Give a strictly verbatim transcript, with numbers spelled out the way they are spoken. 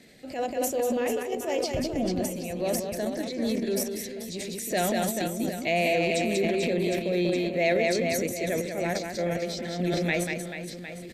aquela pessoa mais eclética do mundo, assim. Eu gosto tanto de livros de ficção, assim. É, o último livro que eu li foi Verity, não sei se você já ouviu falar, provavelmente não é um livro mais